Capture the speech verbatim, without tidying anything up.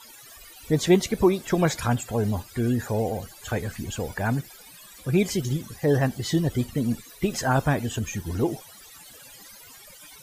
Den svenske poet Thomas Tranströmer døde i foråret, treogfirs år gammel, og hele sit liv havde han ved siden af digtningen dels arbejdet som psykolog,